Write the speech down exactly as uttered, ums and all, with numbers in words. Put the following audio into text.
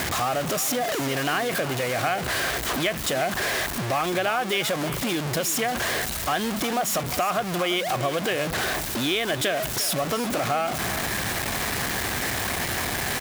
भारतस्य निर्णायकविजयः यच्च बाङ्ग्लादेशमुक्तियुद्धस्य अन्तिमसप्ताहद्वये अभवत्, येन च स्वतन्त्रः